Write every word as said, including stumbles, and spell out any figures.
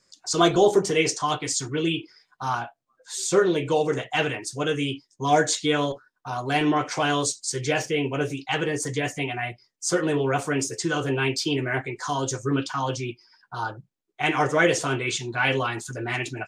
So my goal for today's talk is to really uh, certainly go over the evidence. What are the large-scale uh, landmark trials suggesting? What is the evidence suggesting? And I certainly will reference the two thousand nineteen American College of Rheumatology uh, and Arthritis Foundation guidelines for the management of